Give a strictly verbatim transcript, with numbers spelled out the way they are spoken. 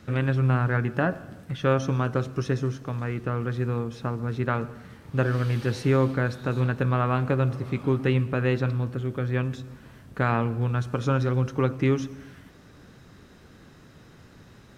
És una realitat. Això sumat als processos, com ha dit el regidor Salva Giral, de reorganització que està donant a terme la banca, doncs dificulta i impedeix en moltes ocasions que algunes persones i alguns col·lectius